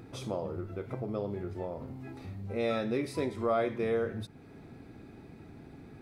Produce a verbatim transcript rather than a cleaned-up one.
smaller, they're a couple millimeters long. And these things ride there. And